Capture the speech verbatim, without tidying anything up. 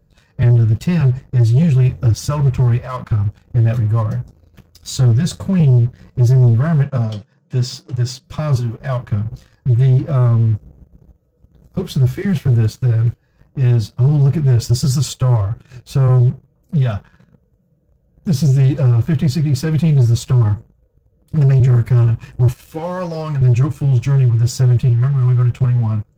And the ten is usually a celebratory outcome in that regard. So this queen is in the environment of this this positive outcome. The um, hopes and the fears for this then is, oh, look at this. This is the star. So, yeah, this is the uh, fifteen, sixteen, seventeen is the star, the major arcana. We're far along in the Fool's journey with this seventeen. Remember, when we go to twenty-one.